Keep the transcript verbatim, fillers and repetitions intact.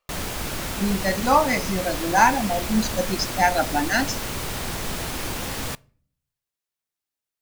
L'interior és irregular amb alguns petits terraplenats.